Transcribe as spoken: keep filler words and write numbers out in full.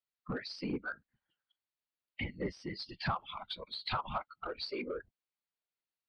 or a saber. And this is the tomahawk. So it's tomahawk or a saber.